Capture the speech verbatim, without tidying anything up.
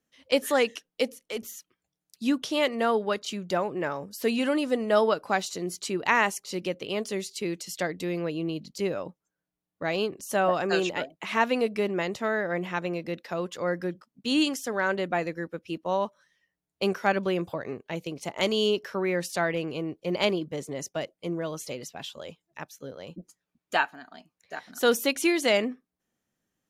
it's like it's it's you can't know what you don't know. So you don't even know what questions to ask to get the answers to to start doing what you need to do. Right? So, I mean, I, having a good mentor or and having a good coach or a good being surrounded by the group of people, incredibly important, I think, to any career starting in, in any business, but in real estate especially. Absolutely. Definitely. Definitely. So six years in,